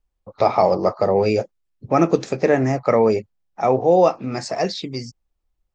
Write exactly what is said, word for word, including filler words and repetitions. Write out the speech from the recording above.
مصلحة ولا كروية؟ وأنا كنت فاكرها إن هي كروية. أو هو ما سألش